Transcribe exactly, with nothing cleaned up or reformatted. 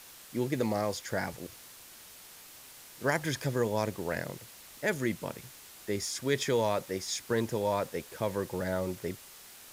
You look at the miles traveled. The Raptors cover a lot of ground. Everybody. They switch a lot. They sprint a lot. They cover ground. They